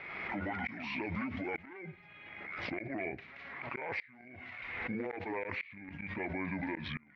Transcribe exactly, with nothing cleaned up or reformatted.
Sabia, vamos lá. Cachorro, um abraço do tamanho do Brasil.